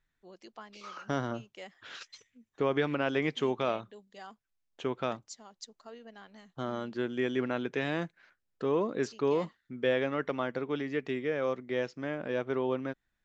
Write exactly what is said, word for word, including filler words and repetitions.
होती हूँ पानी में नहीं, हाँ हाँ। ठीक है। तो अभी हम बना लेंगे ठीक चोखा। है, डूब गया। चोखा। अच्छा, चोखा भी बनाना है। हाँ हम्म। जल्दी जल्दी बना लेते हैं। तो इसको ठीक है। बैगन और टमाटर को लीजिए, ठीक है, और गैस में या फिर ओवन में